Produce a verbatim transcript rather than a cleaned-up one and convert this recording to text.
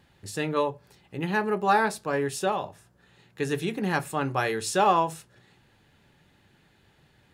single, and you're having a blast by yourself. Because if you can have fun by yourself,